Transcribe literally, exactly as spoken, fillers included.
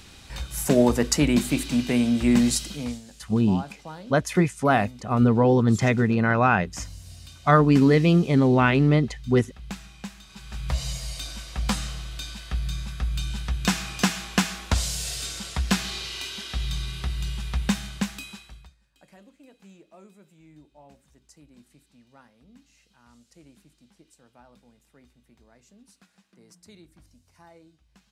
for the T D fifty being used in week. Let's reflect on the role of integrity in our lives. Are we living in alignment with Okay, looking at the overview of the T D fifty range, um, T D fifty kits are available in three configurations. There's T D fifty K,